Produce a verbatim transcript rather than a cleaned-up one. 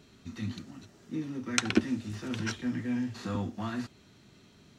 You think you won? You look like a tinky, selfish kind of guy. So why?